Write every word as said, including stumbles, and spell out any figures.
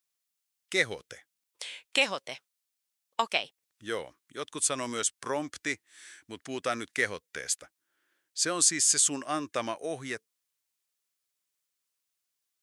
Kehote. Kehote. Okei. Okay. Joo, jotkut sanoo myös prompti, mutta puhutaan nyt kehotteesta. Se on siis se sun antama ohje